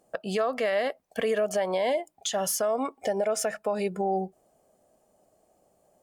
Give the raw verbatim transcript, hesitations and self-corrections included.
joge prirodzene časom ten rozsah pohybu